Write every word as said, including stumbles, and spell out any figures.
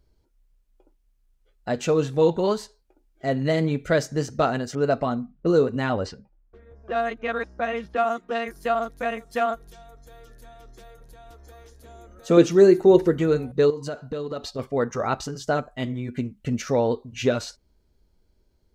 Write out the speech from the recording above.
I chose vocals, and then you press this button, it's lit up on blue. Now listen. So it's really cool for doing builds up, build ups before drops and stuff, and you can control just